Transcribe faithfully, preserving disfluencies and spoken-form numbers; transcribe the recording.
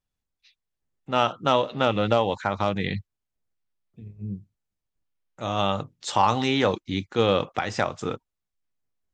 那那那轮到我考考你。嗯嗯，呃，床里有一个白小子。